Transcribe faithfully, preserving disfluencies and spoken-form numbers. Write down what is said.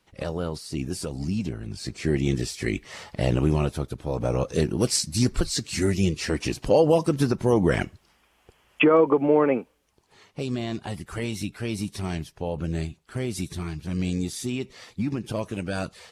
L L C. This is a leader in the security industry, and we want to talk to Paul about it. What's do you put security in churches? Paul, welcome to the program. Joe, good morning. Hey, man, I had crazy, crazy times, Paul Bonet. Crazy times. I mean, you see it. You've been talking about